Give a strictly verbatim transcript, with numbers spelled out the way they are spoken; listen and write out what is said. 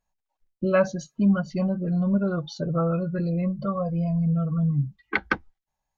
Las estimaciones del número de observadores del evento varían enormemente.